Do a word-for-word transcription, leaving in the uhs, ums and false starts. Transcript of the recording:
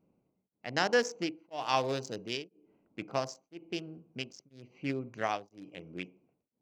Another sleep four hours a day because sleeping makes me feel drowsy and weak.